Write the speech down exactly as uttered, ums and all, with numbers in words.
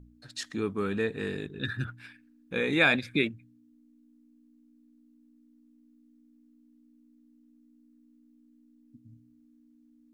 çıkıyor böyle. E, e, yani şey.